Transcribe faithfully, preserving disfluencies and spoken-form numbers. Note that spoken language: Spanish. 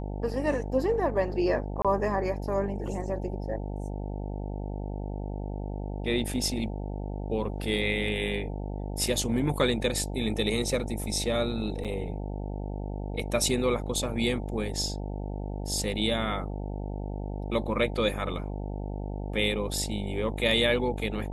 ¿Tú sí, tú sí intervendrías o dejarías todo la inteligencia artificial? Qué difícil, porque si asumimos que la, inter- la inteligencia artificial eh, está haciendo las cosas bien, pues sería lo correcto dejarla. Pero si veo que hay algo que no es